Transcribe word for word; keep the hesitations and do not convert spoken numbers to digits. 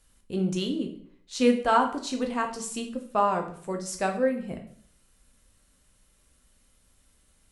Indeed, she had thought that she would have to seek afar before discovering him.